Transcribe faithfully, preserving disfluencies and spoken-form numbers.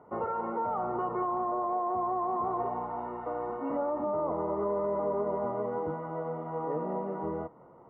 Profondo blu, io volo.